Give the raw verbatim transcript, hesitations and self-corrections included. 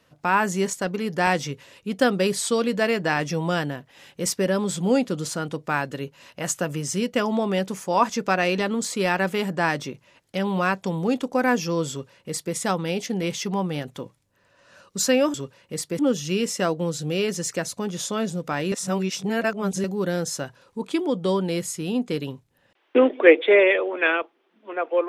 paz e estabilidade e também solidariedade humana. Esperamos muito do Santo Padre. Esta visita é um momento forte para ele anunciar a verdade. É um ato muito corajoso, especialmente neste momento. O Senhor nos disse há alguns meses que as condições no país são de segurança. O que mudou nesse ínterim? Dunque, c'è una, una